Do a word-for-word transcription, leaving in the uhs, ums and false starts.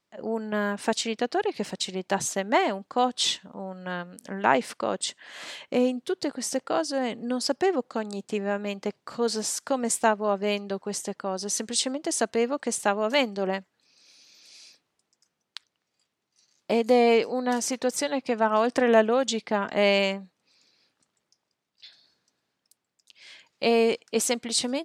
un facilitatore che facilitasse me, un coach, un, un life coach, e in tutte queste cose non sapevo cognitivamente cosa, come stavo avendo queste cose, semplicemente sapevo che stavo avendole. Ed è una situazione che va oltre la logica e, e, e semplicemente